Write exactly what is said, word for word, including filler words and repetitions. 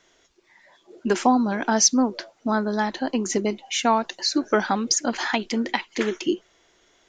The former are smooth, while the latter exhibit short superhumps of heightened activity.